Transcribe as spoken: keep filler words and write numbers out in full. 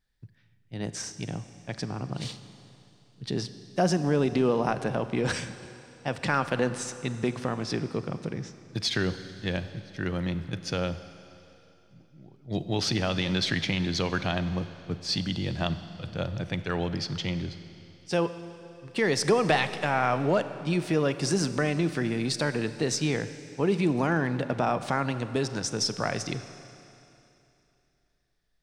and it's, you know, X amount of money, which is, doesn't really do a lot to help you have confidence in big pharmaceutical companies. It's true. Yeah, it's true. I mean, it's uh, we'll, we'll see how the industry changes over time with, with C B D and hemp, but uh, I think there will be some changes. So I'm curious, going back, uh, what do you feel like, because this is brand new for you, you started it this year, what have you learned about founding a business that surprised you?